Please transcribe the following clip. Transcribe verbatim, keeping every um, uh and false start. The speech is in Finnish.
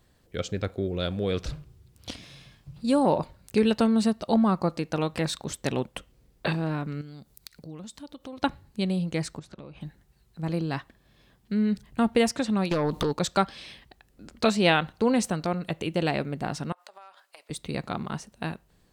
jos niitä kuulee muilta. Joo, kyllä tuommoiset omakotitalokeskustelut öö, kuulostaa tutulta ja niihin keskusteluihin välillä, mm, no pitäisikö sanoa joutuu, koska tosiaan tunnistan ton, että itsellä ei ole mitään sanottavaa, ei pysty jakamaan sitä